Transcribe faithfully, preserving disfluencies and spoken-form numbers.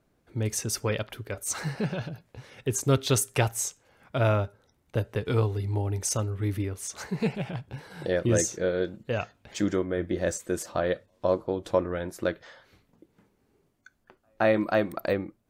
makes his way up to Guts. It's not just Guts uh, that the early morning sun reveals. yeah, He's, like uh, yeah. Judo maybe has this high alcohol tolerance. Like I'm, I'm, I'm,